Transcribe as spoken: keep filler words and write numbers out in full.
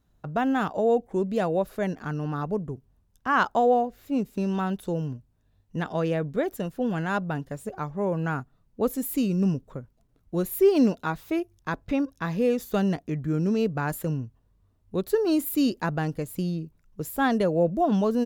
Aban a ɔwɔ kuro bi a wɔfrɛ no Anomabodo a ɔwɔ Finfin Mantom mu, na ɔyɛ Britainfo wɔn aban kɛse ahorow no a wɔsisii no mu kor. Wosii no afe apem ahanson na aduonum ebiasa mu. Wotumi sii abankɛse yi osiane dɛ wɔbɔɔ mmɔden